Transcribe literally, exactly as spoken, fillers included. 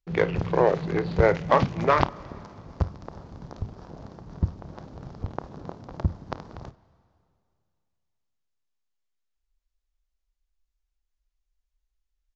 get across is that I'm not